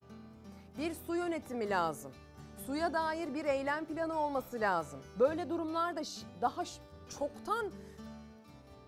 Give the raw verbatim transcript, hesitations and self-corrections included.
Bir su yönetimi lazım. Suya dair bir eylem planı olması lazım. Böyle durumlarda daha çoktan